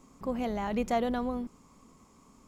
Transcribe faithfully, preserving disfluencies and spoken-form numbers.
กูเห็นแล้วดีใจด้วยนะมึง